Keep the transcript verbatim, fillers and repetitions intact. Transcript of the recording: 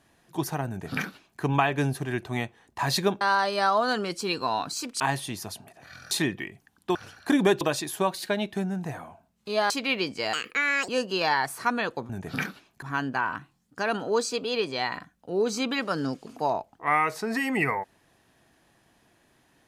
잊고 살았는데 그 맑은 소리를 통해 다시금 아야 오늘 며칠이고 십칠 알 수 있었습니다. 며칠 뒤 또 그리고 몇 주 다시 수학 시간이 됐는데요. 야 칠 일이지. 여기야 삼을 곱는데 한다. 그럼 오십일이지. 오십일 번 눕고 아 선생님이요.